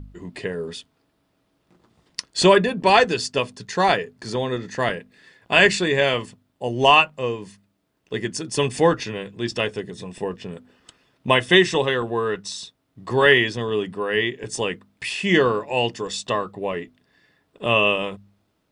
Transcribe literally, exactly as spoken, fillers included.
who cares? So I did buy this stuff to try it because I wanted to try it. I actually have a lot of, like it's it's unfortunate, at least I think it's unfortunate. My facial hair where it's gray isn't really gray. It's like pure ultra stark white. Uh,